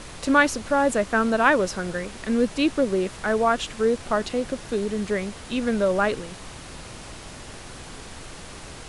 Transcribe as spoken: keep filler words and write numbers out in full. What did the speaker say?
To my surprise, I found that I was hungry, and with deep relief I watched Ruth partake of food and drink, even though lightly.